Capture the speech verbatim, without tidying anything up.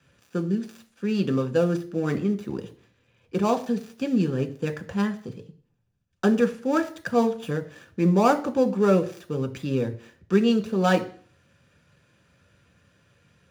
the loose freedom of those born into it, it also stimulates their capacity. Under forced culture, remarkable growths will appear, bringing to light